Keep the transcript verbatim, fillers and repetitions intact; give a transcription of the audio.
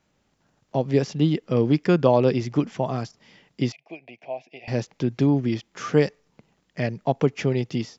Obviously, a weaker dollar is good for us. It's good because it has to do with trade and opportunities.